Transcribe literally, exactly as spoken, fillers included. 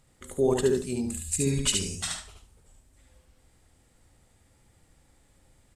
quartered in Fuji.